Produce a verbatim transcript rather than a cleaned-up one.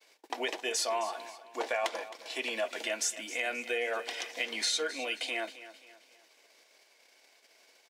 with this on without it hitting up against the end there, and you certainly can't